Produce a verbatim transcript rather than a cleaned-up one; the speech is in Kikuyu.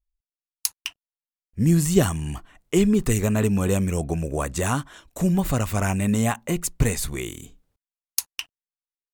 Museum emita igana rimwe rĩa mĩrongo mũgwanja kuma barabara nene ya Expressway.